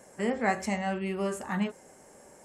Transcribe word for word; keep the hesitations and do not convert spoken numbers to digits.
Raj channel viewers அனை